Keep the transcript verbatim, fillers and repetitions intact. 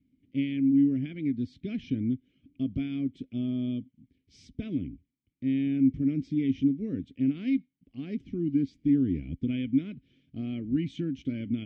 and we were having a discussion about uh, spelling and pronunciation of words. And I, I threw this theory out that I have not uh, researched, I have not